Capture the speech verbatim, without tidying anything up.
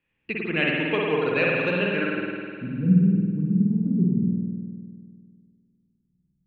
வீட்டுக்கு பின்னாடி குப்பை போடுறத முதல்ல நிறுத்து.